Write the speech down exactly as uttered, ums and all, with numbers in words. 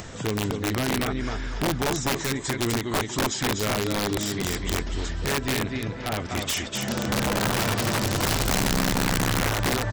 svojim zbivanjima u Bosni i Hercegovini kod susjeda i u svijetu. Edin Avdić.